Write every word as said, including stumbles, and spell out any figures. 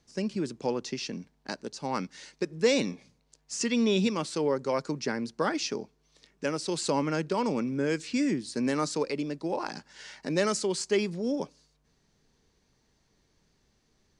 I think he was a politician at the time. But then, sitting near him, I saw a guy called James Brayshaw. Then I saw Simon O'Donnell and Merv Hughes. And then I saw Eddie Maguire. And then I saw Steve Waugh.